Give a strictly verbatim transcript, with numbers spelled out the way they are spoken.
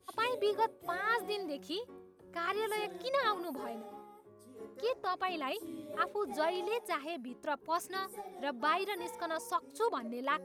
तपाईँ विगत पाँच दिनदेखि कार्यालय किन आउनु भएन? के तपाईँलाई आफू जहिले चाहे भित्र पस्न र बाहिर निस्कन सक्छु भन्ने लाग्छ?